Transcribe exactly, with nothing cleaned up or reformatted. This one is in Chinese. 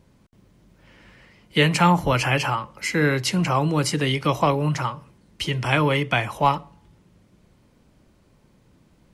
延昌火柴厂是清朝末期的一个化工厂，品牌为百花。